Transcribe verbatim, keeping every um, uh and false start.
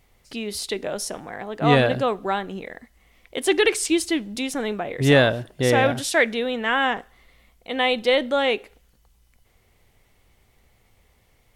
excuse to go somewhere. Like, oh, yeah. I'm going to go run here. It's a good excuse to do something by yourself. Yeah. yeah so yeah. I would just start doing that. And I did, like,